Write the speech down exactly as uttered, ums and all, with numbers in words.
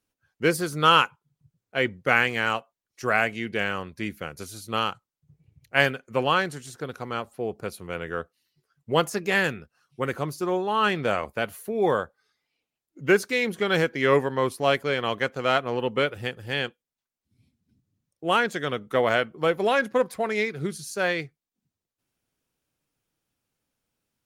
This is not a bang out, drag you down defense. This is not. And the Lions are just going to come out full of piss and vinegar. Once again, when it comes to the line, though, that four, this game's going to hit the over most likely, and I'll get to that in a little bit. Hint, hint. Lions are going to go ahead. Like, the Lions put up twenty-eight. Who's to say?